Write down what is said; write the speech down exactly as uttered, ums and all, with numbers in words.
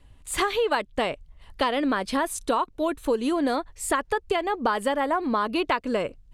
उत्साही वाटतंय, कारण माझ्या स्टॉक पोर्टफोलिओनं सातत्यानं बाजाराला मागे टाकलंय.